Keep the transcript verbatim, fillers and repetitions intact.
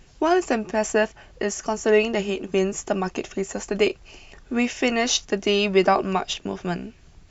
While it's impressive is considering the headwinds the market faces today. We finished the day without much movement.